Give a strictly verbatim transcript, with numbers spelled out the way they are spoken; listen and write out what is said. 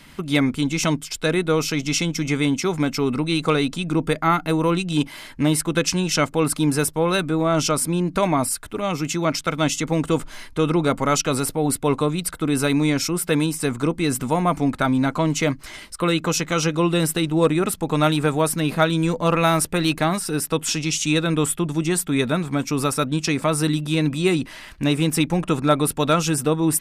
pięćdziesiąt cztery do sześćdziesięciu dziewięciu w meczu drugiej kolejki grupy A Euroligi. Najskuteczniejsza w polskim zespole była Jasmine Thomas, która rzuciła czternaście punktów. To druga porażka zespołu z Polkowic, który zajmuje szóste miejsce w grupie z dwoma punktami na koncie. Z kolei koszykarze Golden State Warriors pokonali we własnej hali New Orleans Pelicans sto trzydzieści jeden do stu dwudziestu jeden w meczu zasadniczej fazy Ligi N B A. Najwięcej punktów dla gospodarzy zdobył